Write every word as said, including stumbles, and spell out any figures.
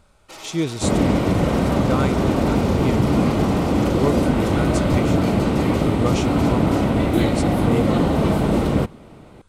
She is a student, dying at here, work for the emancipation of the Russian Commonwealth of Labour.